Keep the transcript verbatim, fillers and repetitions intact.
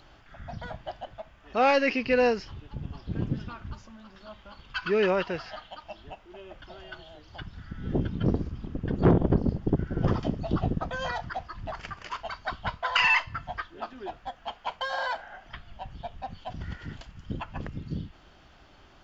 Haydi Kikiraz. Yo yo aytasiz.